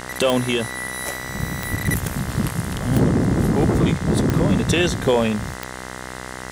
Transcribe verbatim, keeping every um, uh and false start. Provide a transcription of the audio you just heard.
down here. Hopefully it's a coin. It is a coin.